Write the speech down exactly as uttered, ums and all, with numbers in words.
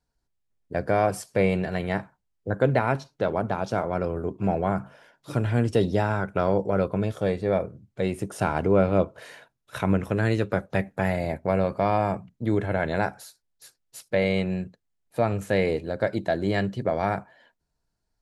แล้วก็สเปนอะไรเงี้ยแล้วก็ดัชแต่ว่าดัชอะวาโลรู้มองว่าค่อนข้างที่จะยากแล้ววาโลก็ไม่เคยใช่แบบไปศึกษาด้วยเพราะแบบคำมันค่อนข้างที่จะแปลกๆวาโลก็อยู่แถวๆเนี้ยแหละสสเปนฝรั่งเศสแล้วก็อิตาเลียนที่แบบว่า